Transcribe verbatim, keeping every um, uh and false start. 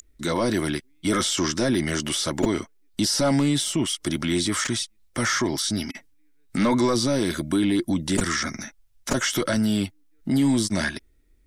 говаривали и рассуждали между собою, и сам Иисус, приблизившись, пошел с ними. Но глаза их были удержаны, так что они не узнали